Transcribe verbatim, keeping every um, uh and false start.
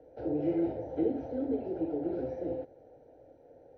over the years, and it's still making people really sick.